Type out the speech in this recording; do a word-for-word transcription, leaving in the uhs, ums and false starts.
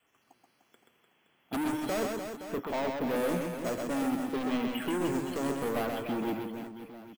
I'm going to start the call today by saying it's been a truly historical last few weeks.